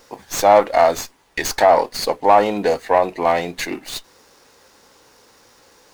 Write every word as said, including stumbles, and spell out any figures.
served as a scout, supplying the front-line troops.